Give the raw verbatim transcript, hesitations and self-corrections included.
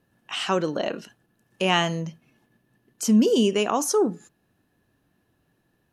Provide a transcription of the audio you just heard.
how to live. And to me, they also